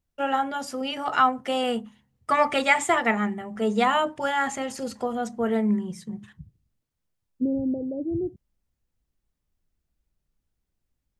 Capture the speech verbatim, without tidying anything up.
controlando a su hijo, aunque como que ya sea grande, aunque ya pueda hacer sus cosas por él mismo. Mira, en verdad yo no